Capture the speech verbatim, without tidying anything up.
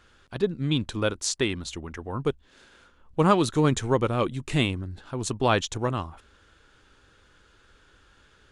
I didn't mean to let it stay, Mister Winterbourne, but when I was going to rub it out, you came, and I was obliged to run off.